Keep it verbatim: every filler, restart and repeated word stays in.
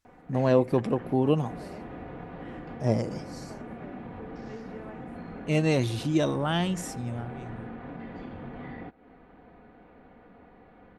Não é o que eu procuro, não. É, energia lá em cima, amigo.